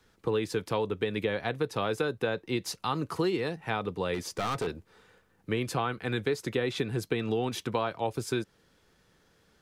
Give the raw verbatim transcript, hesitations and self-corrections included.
Police have told the Bendigo Advertiser that it's unclear how the blaze started. Meantime, an investigation has been launched by officers